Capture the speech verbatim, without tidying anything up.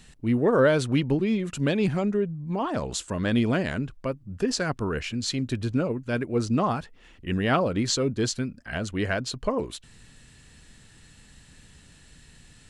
We were, as we believed, many hundred miles from any land, but this apparition seemed to denote that it was not, in reality, so distant as we had supposed.